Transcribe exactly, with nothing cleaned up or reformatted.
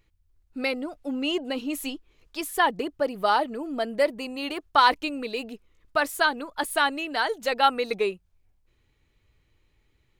ਮੈਨੂੰ ਉਮੀਦ ਨਹੀਂ ਸੀ ਕੀ ਸਾਡੇ ਪਰਿਵਾਰ ਨੂੰ ਮੰਦਰ ਦੇ ਨੇੜੇ ਪਾਰਕਿੰਗ ਮਿਲੇਗੀ, ਪਰ ਸਾਨੂੰ ਆਸਾਨੀ ਨਾਲ ਜਗ੍ਹਾ ਮਿਲ ਗਈ।